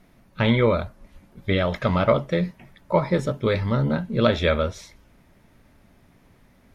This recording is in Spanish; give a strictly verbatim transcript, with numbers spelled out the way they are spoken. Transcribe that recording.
Ainhoa, ve al camarote, coges a tu hermana y la llevas.